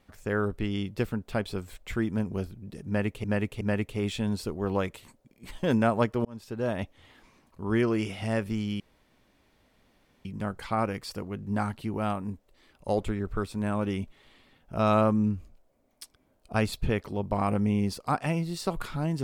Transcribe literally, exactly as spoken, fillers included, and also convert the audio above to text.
therapy, different types of treatment with medica- medica- medications that were like, not like the ones today, really heavy narcotics that would knock you out and alter your personality. Um, ice pick, lobotomies, I, I just all kinds